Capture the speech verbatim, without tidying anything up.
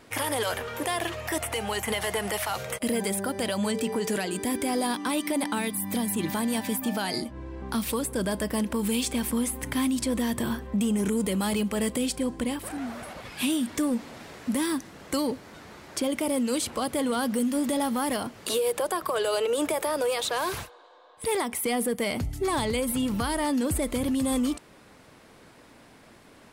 Cranelor, dar cât de mult ne vedem de fapt? Redescoperă multiculturalitatea la Icon Arts Transilvania Festival. A fost odată ca în povești, a fost ca niciodată. Din rude mari împărătește o prea frumoasă. Hei, tu! Da, tu! Cel care nu-și poate lua gândul de la vară. E tot acolo, în mintea ta, nu-i așa? Relaxează-te! La Alezi, vara nu se termină nici...